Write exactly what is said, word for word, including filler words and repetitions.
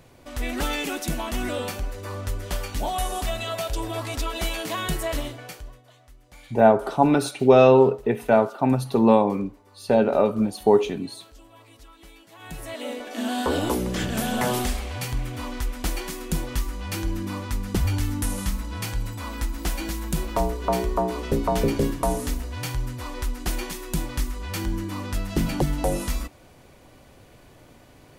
inú inú tí mo nílò mo wo gẹ́gẹ́ bó tún wọ́n kí jọ lè ń kántẹ́lẹ̀. Thou comest well if thou comest alone, said of misfortunes.